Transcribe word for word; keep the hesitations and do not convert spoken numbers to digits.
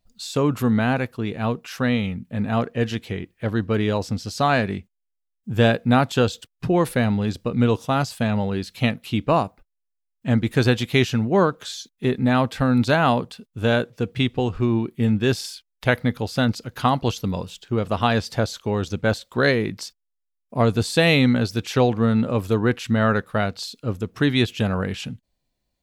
so dramatically out-train and out-educate everybody else in society that not just poor families, but middle-class families can't keep up. And because education works, it now turns out that the people who, in this technical sense, accomplish the most, who have the highest test scores, the best grades, are the same as the children of the rich meritocrats of the previous generation.